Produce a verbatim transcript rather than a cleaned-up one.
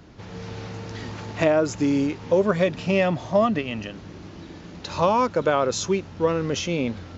has the overhead cam Honda engine. Talk about a sweet running machine.